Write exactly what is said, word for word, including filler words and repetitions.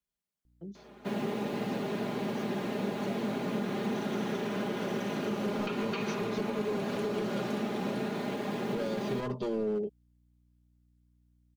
وفي برضه